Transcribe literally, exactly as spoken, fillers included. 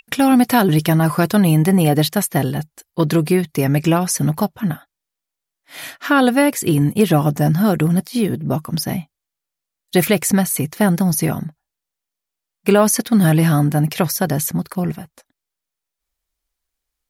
Klar med tallrikarna sköt hon in det nedersta stället och drog ut det med glasen och kopparna. Halvvägs in i raden hörde hon ett ljud bakom sig. Reflexmässigt vände hon sig om. Glaset hon höll i handen krossades mot golvet.